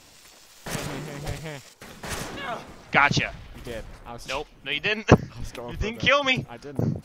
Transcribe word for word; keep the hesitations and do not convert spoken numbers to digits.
Gotcha. You did. I was nope. No, you didn't. I was going you didn't the... kill me. I didn't.